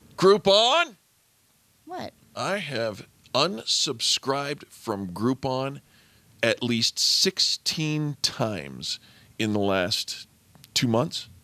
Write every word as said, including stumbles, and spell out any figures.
Groupon? What? I have unsubscribed from Groupon at least sixteen times in the last two months.